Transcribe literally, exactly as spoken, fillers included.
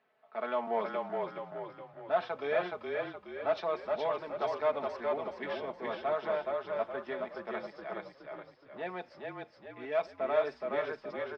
королем воздуха. Наша дуэль началась с сложным каскадом звуков высшего пилотажа на предельных скоростях. Немец и я старались выжать